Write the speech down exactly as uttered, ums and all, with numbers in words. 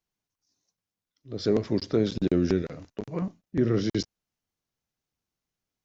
La seva fusta és lleugera, tova i resistent.